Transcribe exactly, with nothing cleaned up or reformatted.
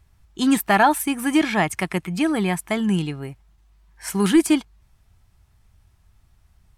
и не старался их задержать, как это делали остальные львы. Служитель